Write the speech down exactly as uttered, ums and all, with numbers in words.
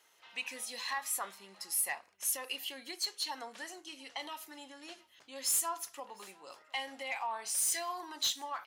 because you have something to sell. So if your YouTube channel doesn't give you enough money to live, your sales probably will. And there are so much more